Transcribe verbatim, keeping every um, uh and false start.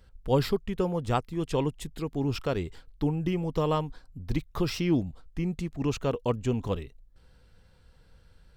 পঁয়ষট্টিতম জাতীয় চলচ্চিত্র পুরস্কারে তোন্ডিমুতালাম দ্রীক্ষশিয়ুম তিনটি পুরস্কার অর্জন করে।